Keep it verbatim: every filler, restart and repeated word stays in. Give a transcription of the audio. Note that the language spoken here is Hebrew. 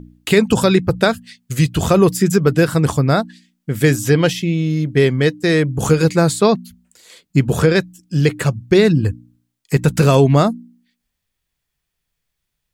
כן תוכל להיפתח, והיא תוכל להוציא את זה בדרך הנכונה, וזה מה שהיא באמת בוחרת לעשות. היא בוחרת לקבל את הטראומה,